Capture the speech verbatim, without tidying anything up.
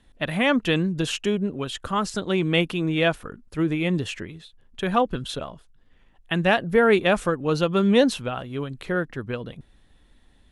At Hampton, the student was constantly making the effort through the industries to help himself, and that very effort was of immense value in character building.